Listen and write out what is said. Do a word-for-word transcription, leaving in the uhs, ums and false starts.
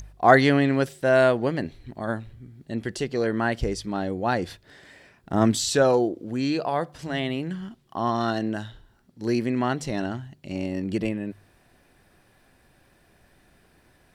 arguing with uh, women, or in particular, in my case, my wife. Um, so we are planning on leaving Montana and getting an